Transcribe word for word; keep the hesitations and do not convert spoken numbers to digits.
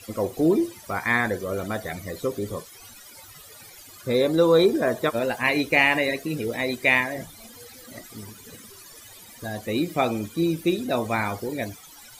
con cầu cuối, và A được gọi là ma trận hệ số kỹ thuật. Thì em lưu ý là trong gọi là a i ca đây, ký hiệu a i ca đấy, là tỷ phần chi phí đầu vào của ngành